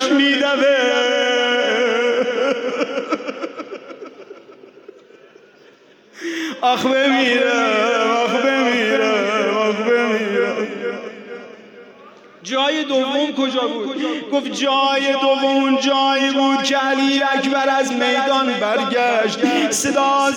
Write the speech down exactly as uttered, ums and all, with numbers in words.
میدوه آخ بمیرم آخ بمیرم آخ بمیرم. جای دوم کجا بود؟ گفت جای دوم جایی بود که علی اکبر از میدان برگشت، صدا